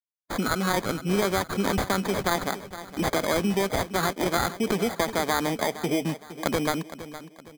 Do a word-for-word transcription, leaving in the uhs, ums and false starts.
Sachsen-Anhalt und Niedersachsen entspannt sich weiter. Die Stadt Oldenburg etwa hat ihre akute Hochwasserwarnung aufgehoben und im Land